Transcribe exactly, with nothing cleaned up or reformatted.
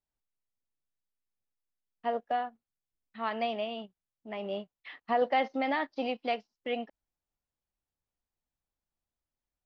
हल्का। हाँ, नहीं नहीं, नहीं नहीं, हल्का इसमें ना चिली फ्लेक्स स्प्रिंकल